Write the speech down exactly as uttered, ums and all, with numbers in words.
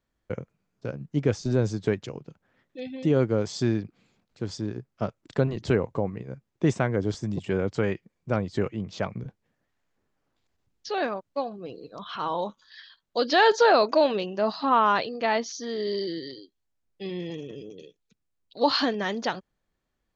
人，一个是认识最久的，嗯、第二个是就是呃跟你最有共鸣的，第三个就是你觉得最让你最有印象的。最有共鸣哦，好，我觉得最有共鸣的话，应该是，嗯，我很难讲